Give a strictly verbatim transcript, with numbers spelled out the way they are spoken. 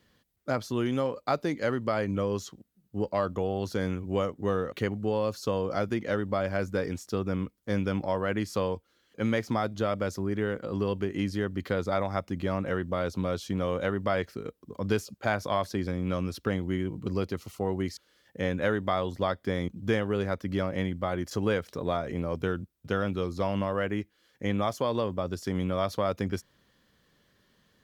Absolutely. You know, I think everybody knows what our goals and what we're capable of. So I think everybody has that instilled in, in them already. So it makes my job as a leader a little bit easier because I don't have to get on everybody as much. You know, everybody, this past off season, you know, in the spring, we, we lifted for four weeks and everybody was locked in. Didn't really have to get on anybody to lift a lot. You know, they're they're in the zone already. And that's what I love about this team. You know, that's why I think this